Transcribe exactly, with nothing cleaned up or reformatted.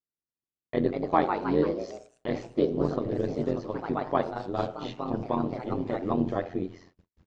At the White Lists estate, most of the residents occupy large compounds and had long driveways.